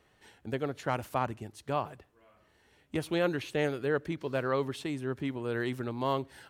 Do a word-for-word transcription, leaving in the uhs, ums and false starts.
and they're going to try to fight against God. Yes, we understand that there are people that are overseas. There are people that are even among